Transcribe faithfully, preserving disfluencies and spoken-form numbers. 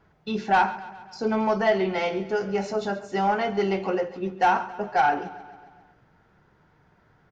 I F R A C sono un modello inedito di associazione delle collettività locali.